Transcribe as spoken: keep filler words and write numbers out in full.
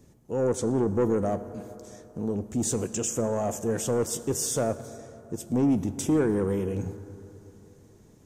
Oh, it's a little boogered up. A little piece of it just fell off there, so it's it's uh, it's maybe deteriorating.